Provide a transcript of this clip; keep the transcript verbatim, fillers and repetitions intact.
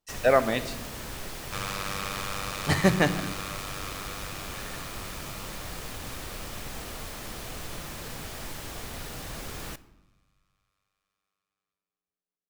Sinceramente.